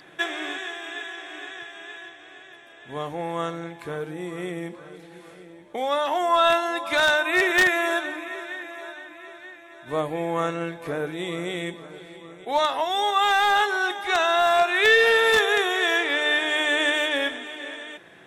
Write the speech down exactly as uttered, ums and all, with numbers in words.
وهو الكريم وهو الكريم وهو الكريم وهو الكريم